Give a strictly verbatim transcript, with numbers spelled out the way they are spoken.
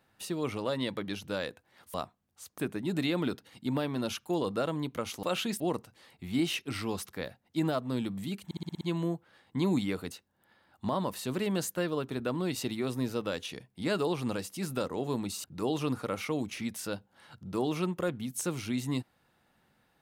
всего желание побеждает. Фа. Это не дремлют, и мамина школа даром не прошла. Фашист спорт – вещь жесткая, и на одной любви к нему не уехать. Мама все время ставила передо мной серьезные задачи. Я должен расти здоровым и должен хорошо учиться, должен пробиться в жизни.